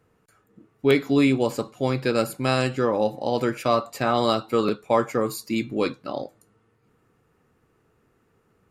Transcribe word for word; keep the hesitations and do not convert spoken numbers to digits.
Wigley was appointed as manager of Aldershot Town after the departure of Steve Wignall.